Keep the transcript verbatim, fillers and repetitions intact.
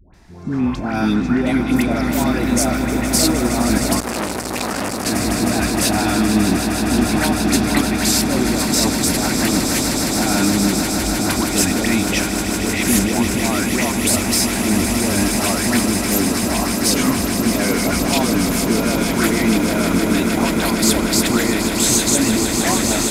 Um, the qualities of it so long that um, you can't expose yourself to um, the danger in one part of rocks in the rocks. So, you know, a problem for creating a